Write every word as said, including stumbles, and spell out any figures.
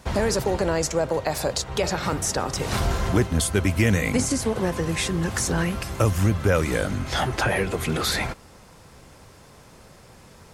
There is an organized rebel effort. Get a hunt started. Witness the beginning. This is what revolution looks like. Of rebellion. I'm tired of losing.